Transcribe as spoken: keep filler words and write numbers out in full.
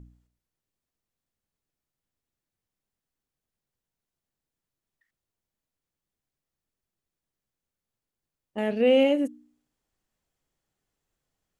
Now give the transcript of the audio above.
Las redes